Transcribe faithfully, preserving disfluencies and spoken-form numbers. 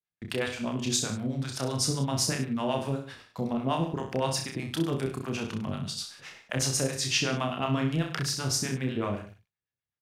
o nome disso é Mundo, está lançando uma série nova, com uma nova proposta que tem tudo a ver com o Projeto Humanos. Essa série se chama Amanhã Precisa Ser Melhor.